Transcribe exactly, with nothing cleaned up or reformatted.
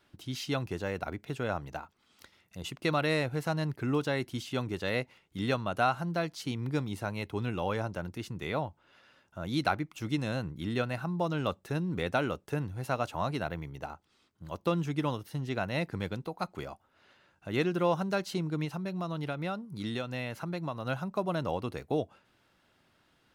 디씨형 계좌에 납입해줘야 합니다. 쉽게 말해 회사는 근로자의 디씨형 계좌에 일 년마다 한 달치 임금 이상의 돈을 넣어야 한다는 뜻인데요. 이 납입 주기는 일 년에 한 번을 넣든 매달 넣든 회사가 정하기 나름입니다. 어떤 주기로 넣든지 간에 금액은 똑같고요. 예를 들어 한 달치 임금이 삼백만 원이라면 일 년에 삼백만 원을 한꺼번에 넣어도 되고